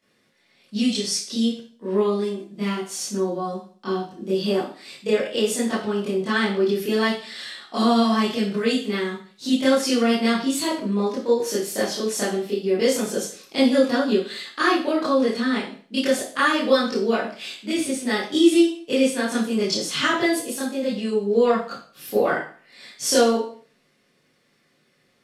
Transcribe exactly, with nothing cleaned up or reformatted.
You just keep rolling that snowball up the hill. There isn't a point in time where you feel like, oh, I can breathe now. He tells you right now, he's had multiple successful seven-figure businesses, and he'll tell you, I work all the time because I want to work. This is not easy. It is not something that just happens. It's something that you work for. So